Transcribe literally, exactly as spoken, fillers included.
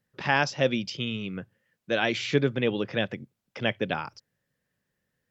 pass heavy team that I should have been able to connect the connect the dots.